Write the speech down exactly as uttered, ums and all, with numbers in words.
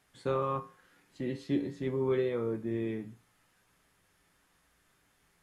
So, si, si, si vous voulez euh, des,